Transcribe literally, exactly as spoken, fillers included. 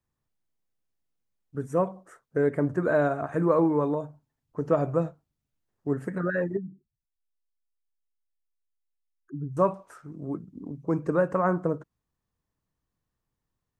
بالظبط. آه، كانت بتبقى حلوه قوي والله، كنت بحبها. والفكره بقى ايه؟ بالظبط. و- وكنت بقى طبعا انت.